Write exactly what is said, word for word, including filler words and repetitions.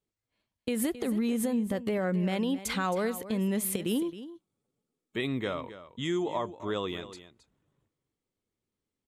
Is it the reason that there are many towers in the city? Bingo. You are brilliant.